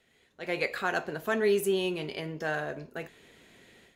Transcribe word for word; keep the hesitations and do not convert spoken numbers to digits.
Like I get caught up in the fundraising and in the like